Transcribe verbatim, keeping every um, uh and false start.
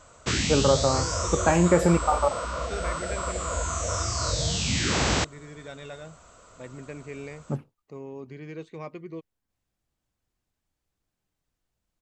खेल रहा था, तो टाइम कैसे निकाल रहा था। फिर बैडमिंटन खेलने लगा तो धीरे धीरे जाने लगा बैडमिंटन खेलने। तो धीरे धीरे उसके वहाँ पे भी दोस्त